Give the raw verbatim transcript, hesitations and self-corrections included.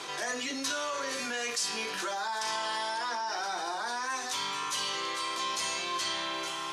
and you know it makes me cry.